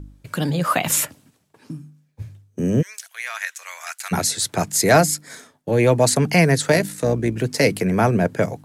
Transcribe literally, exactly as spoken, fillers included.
ekonomichef. Mm. Och jag heter då Athanasius Patsias och jobbar som enhetschef för biblioteken i Malmö på